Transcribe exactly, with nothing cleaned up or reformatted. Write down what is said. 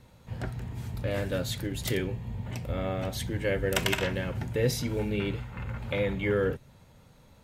and uh, screws too. Uh, screwdriver I don't need right now. But this you will need, and your